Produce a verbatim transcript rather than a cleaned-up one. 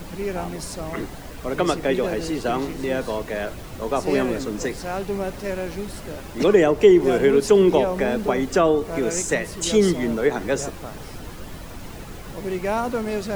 我哋今日繼續係思想呢一個嘅路加福音嘅信息。如果你有機會去到中國嘅貴州叫石天縣旅行嘅時候，